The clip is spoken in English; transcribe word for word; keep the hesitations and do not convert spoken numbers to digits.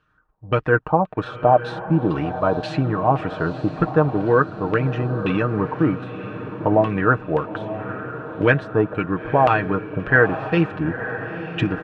But their talk was stopped speedily by the senior officers, who put them to work arranging the young recruits along the earthworks, whence they could reply with comparative safety to the